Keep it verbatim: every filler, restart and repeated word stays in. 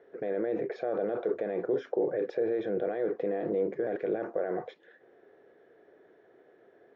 Et meile meeldiks saada natukenegi usku, et see seisund on ajutine ning ühel hetkel läheb paremaks.